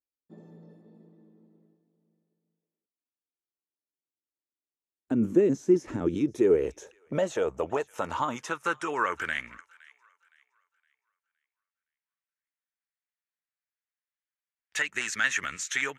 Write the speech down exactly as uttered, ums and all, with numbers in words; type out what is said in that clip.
And this is how you do it. Measure the width and height of the door opening. Take these measurements to your